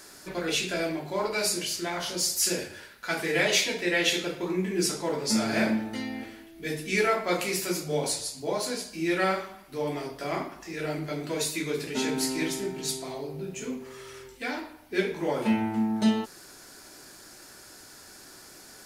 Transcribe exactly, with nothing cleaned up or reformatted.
Parašyta M akordas ir slešas C. Ką tai reiškia? Tai reiškia, kad pagrindinis akordas A M, bet yra pakeistas bosas. Bosas yra do nata, tai yra ant penktos stygos trečiam skirsnį, prispaudžiu ją ir groju.